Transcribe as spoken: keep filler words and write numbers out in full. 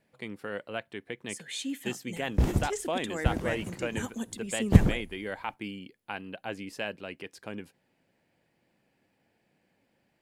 looking for Electric Picnic so she this weekend. Is that fine? Is that like kind of the bed you made that you're happy? And as you said, like it's kind of